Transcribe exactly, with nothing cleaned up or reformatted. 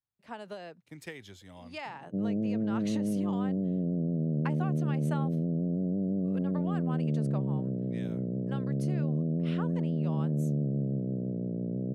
kind of the contagious yawn. Yeah, like the obnoxious yawn. I thought to myself, number one, why don't you just go home? Yeah. Number two, how many yawns